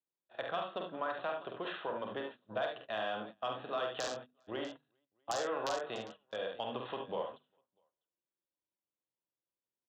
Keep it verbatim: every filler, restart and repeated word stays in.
accustomed myself to push from a bit back and until I can read iron writing uh, on the footboard.